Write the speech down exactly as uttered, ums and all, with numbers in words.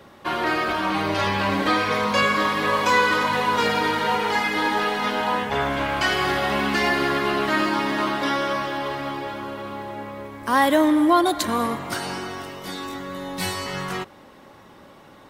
I don't wanna talk.